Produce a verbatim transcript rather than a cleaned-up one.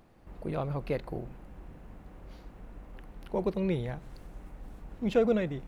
กูยอมให้เขาเกลียดกูกูกูต้องหนีอ่ะมึงช่วยกูหน่อยดิ